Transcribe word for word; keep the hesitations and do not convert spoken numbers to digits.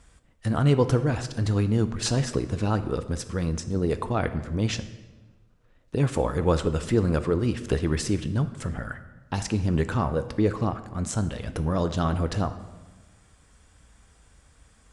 and unable to rest until he knew precisely the value of Miss Vrain's newly acquired information. Therefore, it was with a feeling of relief that he received a note from her, asking him to call at three o'clock on Sunday at the Royal John Hotel.